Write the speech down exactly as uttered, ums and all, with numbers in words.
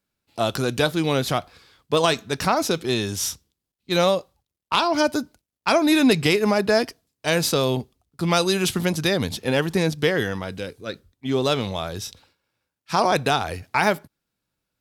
because uh, I definitely want to try. But like the concept is, you know, I don't have to. I don't need a negate in my deck, and so because my leader just prevents damage and everything that's barrier in my deck, like U eleven wise. How do I die? I have